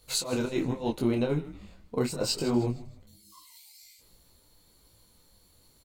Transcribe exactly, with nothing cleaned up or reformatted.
side of eight rolled, do we know? Or is that still...